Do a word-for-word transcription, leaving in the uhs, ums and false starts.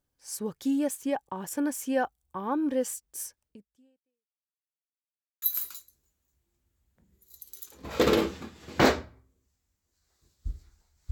स्वकीयस्य आसनस्य आर्म्रेस्ट्स् इत्येते